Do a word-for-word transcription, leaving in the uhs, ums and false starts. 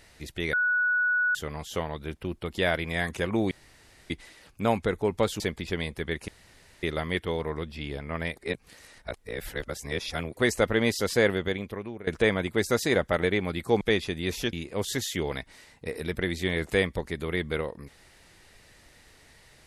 Si spiega che non sono del tutto chiari neanche a lui, non per colpa sua, semplicemente perché la meteorologia non è... Questa premessa serve per introdurre il tema di questa sera. Parleremo di come specie di ossessione, eh, le previsioni del tempo che dovrebbero